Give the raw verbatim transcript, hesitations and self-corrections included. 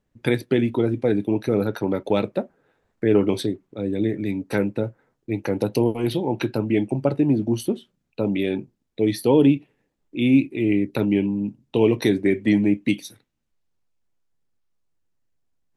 tres películas y parece como que van a sacar una cuarta, pero no sé, a ella le, le encanta, le encanta todo eso, aunque también comparte mis gustos, también Toy Story y eh, también todo lo que es de Disney Pixar.